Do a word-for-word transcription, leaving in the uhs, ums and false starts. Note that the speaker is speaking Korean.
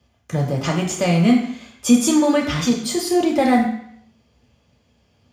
그런데 다게치다에는 지친 몸을 다시 추스리다란